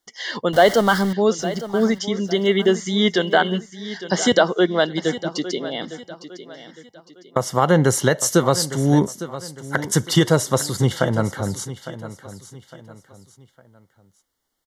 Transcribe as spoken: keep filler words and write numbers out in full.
und weitermachen muss und die positiven Dinge wieder sieht und dann passiert auch irgendwann wieder gute Dinge. Was war denn das Letzte, was du akzeptiert hast, was du es nicht verändern kannst?